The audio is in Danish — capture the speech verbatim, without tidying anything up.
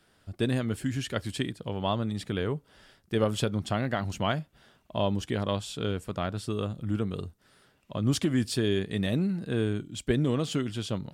denne her med fysisk aktivitet, og hvor meget man egentlig skal lave, det har i hvert fald sat nogle tanker i gang hos mig, og måske har det også øh, for dig, der sidder og lytter med. Og nu skal vi til en anden øh, spændende undersøgelse, som